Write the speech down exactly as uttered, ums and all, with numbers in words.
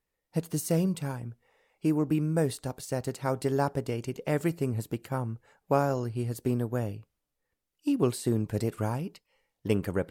At the same time, he will be most upset at how dilapidated everything has become while he has been away. He will soon put it right, Linka replied.